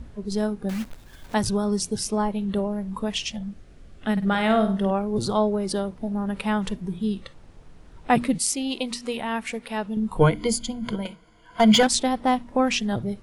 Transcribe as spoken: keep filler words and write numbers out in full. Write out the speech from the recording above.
was open, as well as the sliding door in question, and my own door was always open on account of the heat. I could see into the after cabin quite distinctly, and just at that portion of it